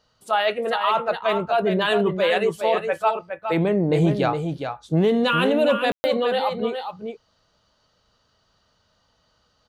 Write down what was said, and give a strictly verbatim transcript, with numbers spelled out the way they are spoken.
आया कि मैंने आज तक का इनका निन्यानवे रुपए यानी सौ रुपए का पेमेंट नहीं किया नहीं किया निन्यानवे रुपए पे इन्होंने अपनी अपनी